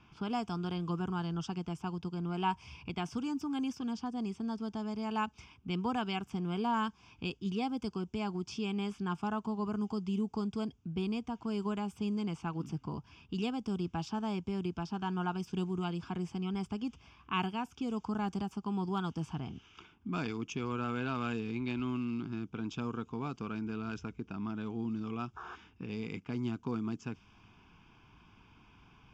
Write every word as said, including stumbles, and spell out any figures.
zuela eta ondoren gobernuaren osaketa ezagutu genuela, eta zuri entzun genizun esaten izendatu eta berehala denbora behartzen nuela, e, hilabeteko epea gutxienez Nafarroako gobernuko diru kontuen benetako egoera zein den ezagutzeko. Hilabete hori pasada, epe hori pasada, nolabait zure buruari jarri zenion, ez dakit argazki orokorra ateratzeko moduan ote zaren. Bai, gutxi gora bera, bai, egin genuen e, prentsaurreko bat, orain dela ez dakit hamar egun edola, e, ekainako emaitzak